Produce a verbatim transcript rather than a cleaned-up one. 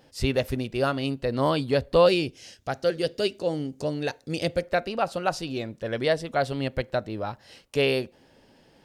Sí, definitivamente, ¿no? Y yo estoy, pastor, yo estoy con, con la, mis expectativas son las siguientes. Le voy a decir cuáles son mis expectativas. Que